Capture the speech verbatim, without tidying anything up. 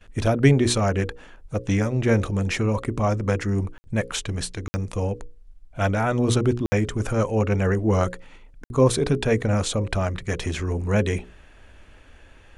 It had been decided that the young gentleman should occupy the bedroom next to Mister Glenthorpe, and Anne was a bit late with her ordinary work because it had taken her some time to get his room ready.